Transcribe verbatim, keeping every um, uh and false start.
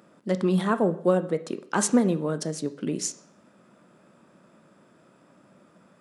Let me have a word with you, as many words as you please.